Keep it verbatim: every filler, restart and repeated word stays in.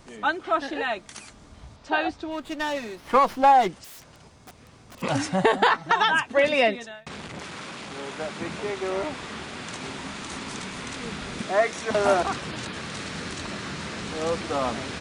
Uncross your legs. Toes towards your nose. Cross legs. That's brilliant. There's that big giggle. Excellent. Well done.